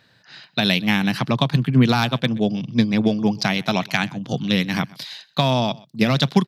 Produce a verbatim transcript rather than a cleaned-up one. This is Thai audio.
หลายๆงานนะครับแล้วก็เพนกวินวิลล่าก็เป็นวงหนึ่งในวงดวงใจตลอดกาลของผมเลยนะครับก็เดี๋ยวเราจะพูด